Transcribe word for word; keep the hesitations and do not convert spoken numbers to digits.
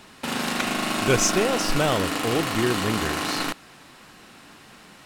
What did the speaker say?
The stale smell of old beer lingers.